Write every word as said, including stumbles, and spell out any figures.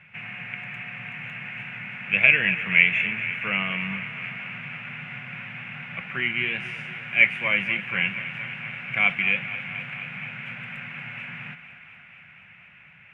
the header information from a previous X Y Z print, copied it,